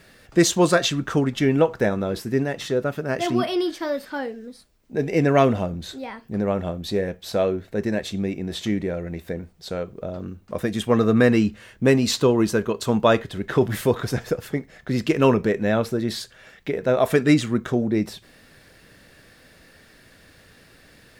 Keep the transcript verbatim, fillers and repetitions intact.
This was actually recorded during lockdown, though, so they didn't actually... I don't think they actually... They were in each other's homes. In, in their own homes. Yeah. In their own homes, yeah. So they didn't actually meet in the studio or anything. So um, I think just one of the many, many stories they've got Tom Baker to record before, because I think because he's getting on a bit now, so they just get... I think these were recorded...